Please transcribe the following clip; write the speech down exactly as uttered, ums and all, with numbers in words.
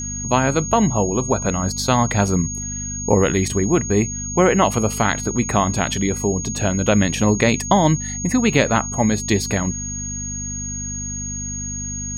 via the bumhole of weaponised sarcasm. Or at least we would be, were it not for the fact that we can't actually afford to turn the dimensional gate on until we get that promised discount.